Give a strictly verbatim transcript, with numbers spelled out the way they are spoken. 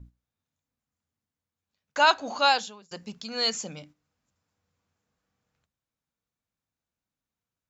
Как ухаживать за пекинесами?